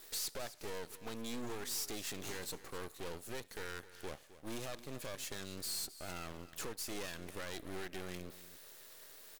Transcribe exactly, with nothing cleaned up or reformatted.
perspective, when you were stationed here as a parochial vicar, yeah. we had confessions um, towards the end, right? We were doing